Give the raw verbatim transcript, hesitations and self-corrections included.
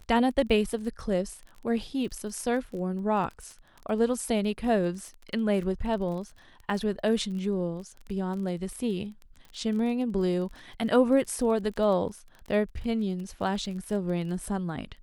Down at the base of the cliffs were heaps of surf-worn rocks, or little sandy coves inlaid with pebbles, as with ocean jewels. Beyond lay the sea, shimmering in blue, and over it soared the gulls, their pinions flashing silvery in the sunlight.